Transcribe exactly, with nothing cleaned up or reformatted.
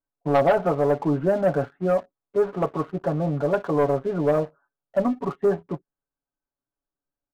La base de la cogeneració és l'aprofitament de la calor residual en un procés d'oxidació.